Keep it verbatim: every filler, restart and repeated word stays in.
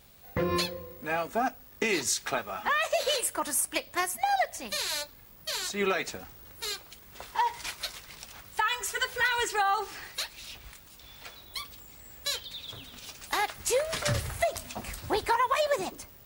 Now, that is clever. He's got a split personality. See you later. Uh, thanks for the flowers, Rolf. Uh, do you think we got away with it?